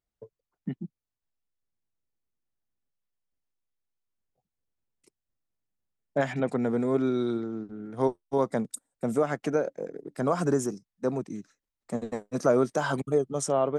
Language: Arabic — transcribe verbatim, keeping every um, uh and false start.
اهم. إحنا كنا بنقول هو هو كان كان في واحد كده كان واحد رِزل دمّه تقيل، كان يطلع يقول تحيا جمهورية مصر العربية.